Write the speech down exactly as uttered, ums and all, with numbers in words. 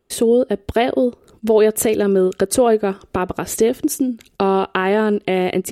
episode af Brevet, hvor jeg taler med retoriker Barbara Steffensen og ejeren af